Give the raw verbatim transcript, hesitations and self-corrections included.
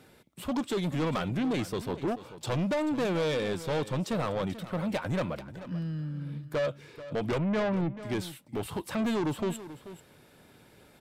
소급적인 규정을 만듦에 있어서도 전당대회에서 전체 당원이 투표를 한 게 아니란 말입니다. 음. 그러니까 뭐 몇 명이 이게 뭐 소, 상대적으로 소수